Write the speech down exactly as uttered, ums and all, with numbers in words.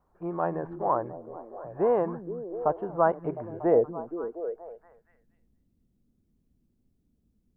p minus one, then such as I exist